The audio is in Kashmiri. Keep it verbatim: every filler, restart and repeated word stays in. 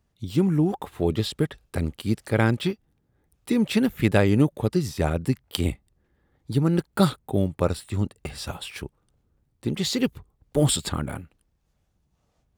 یم لوٗکھ فوجس پیٹھ تنقید کران چھ تم چھنہٕ فدایینو کھوتہٕ زیادٕ کینٛہہ یمن نہٕ کانٛہہ قوم پرستی ہنٛد احساس چھ۔ تم چھ صرف پونسہٕ ژھانڈان۔